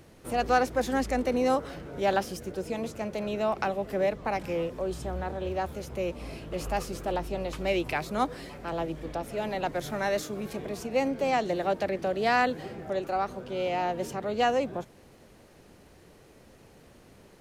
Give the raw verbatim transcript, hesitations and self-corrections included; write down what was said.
A todas las personas que han tenido y a las instituciones que han tenido algo que ver para que hoy sea una realidad este, estas instalaciones médicas, ¿no? A la Diputación en la persona de su vicepresidente, al delegado territorial por el trabajo que ha desarrollado y por